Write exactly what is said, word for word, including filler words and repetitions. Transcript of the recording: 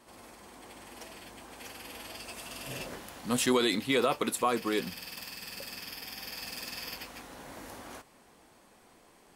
Not sure whether you can hear that, but it's vibrating.